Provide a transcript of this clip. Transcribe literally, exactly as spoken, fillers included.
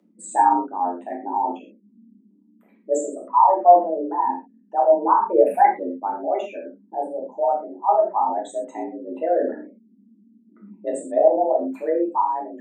SoundGuard technology. This is a polypropylene mat that will not be affected by moisture, as will cork and other products that tend to deteriorate. It's available in three, five, and